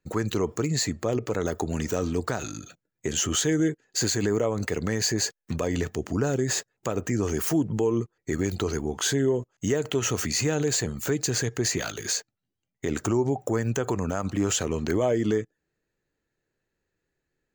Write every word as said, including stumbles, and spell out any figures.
encuentro principal para la comunidad local. En su sede se celebraban kermeses, bailes populares, partidos de fútbol, eventos de boxeo y actos oficiales en fechas especiales. El club cuenta con un amplio salón de baile,